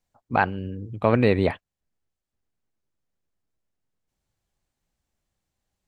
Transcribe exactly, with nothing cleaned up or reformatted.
Bạn có vấn đề gì à?